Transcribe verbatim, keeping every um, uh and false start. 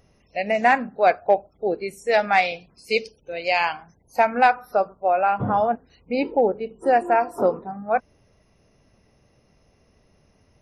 และในนั้นกวดพบผู้ติดเชื้อใหม่สิบตัวอย่างสำหรับสปป.ลาวเฮามีผู้ติดเชื้อสะสมทั้งหมด